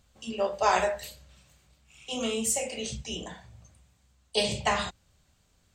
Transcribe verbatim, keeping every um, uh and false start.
y lo parte. Y me dice: Cristina, estás